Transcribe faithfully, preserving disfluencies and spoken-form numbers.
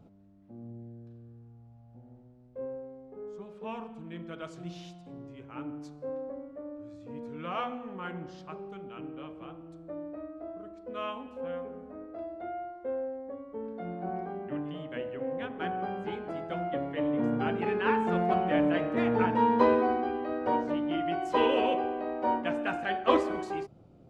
Sofort nimmt er das Licht in die Hand, sieht lang mein Schatten an der Wand, rückt nah und fern. Nun, lieber junger Mann, sehen Sie doch gefälligst mal Ihre Nase von der Seite an. Sie geben zu, dass das ein Auswuchs ist.